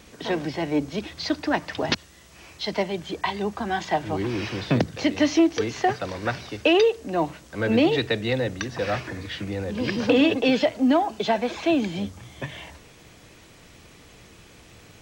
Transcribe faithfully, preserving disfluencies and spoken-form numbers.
Je vous avais dit, surtout à toi, je t'avais dit, allô, comment ça va? Oui, oui, je me souviens. Tu te souviens-tu de ça? Ça m'a marqué. Et non. Elle m'avait mais... dit que j'étais bien habillée. C'est rare qu'on me dise que je suis bien habillée. Et, et je... non, j'avais saisi.